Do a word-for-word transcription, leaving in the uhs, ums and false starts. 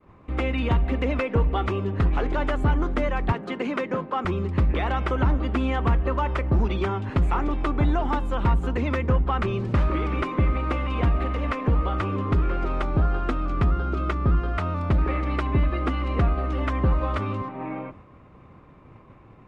तेरी अख देवे डोपामीन हल्का जा सानू तेरा टच देवे डोपामीन गैरां तो लंघ दियां वट वट घूरियां सानू तू बिल्लो हस हस देवे डोपामीन बेबी बेबी तेरी अख देवे डोपामीन बेबी बेबी तेरी अख देवे डोपामीन